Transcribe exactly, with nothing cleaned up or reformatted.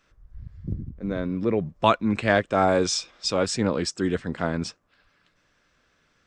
And then little button cacti. So I've seen at least three different kinds.